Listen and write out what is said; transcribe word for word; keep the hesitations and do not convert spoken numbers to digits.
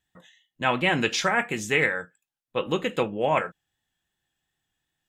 Now again, the track is there, but look at the water.